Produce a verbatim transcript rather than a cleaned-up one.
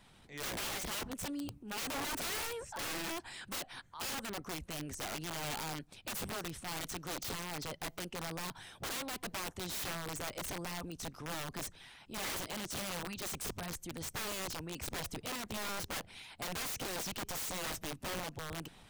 Yeah. That has happened to me more than one time. Uh, but all of them are great things, though. You know, um, it's really fun. It's a great challenge. I, I think it allow. What I like about this show is that it's allowed me to grow. Because, you know, as an entertainer, we just express through the stage and we express through interviews. But in this case, you get to see us be vulnerable and